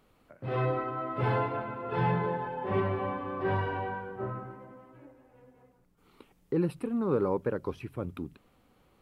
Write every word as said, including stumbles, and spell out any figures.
El estreno de la ópera Così fan tutte